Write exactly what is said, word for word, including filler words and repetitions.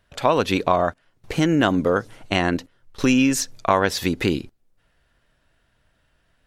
tautology are P I N number and please R S V P.